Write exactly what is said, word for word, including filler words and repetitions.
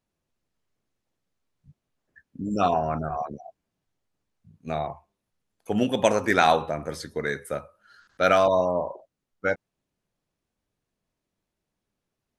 No, no, no. No. Comunque portati l'autan per sicurezza. Però per